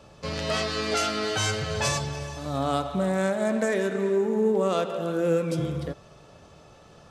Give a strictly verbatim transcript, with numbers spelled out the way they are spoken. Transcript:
หากแม้ได้รู้ว่าเธอมีใจ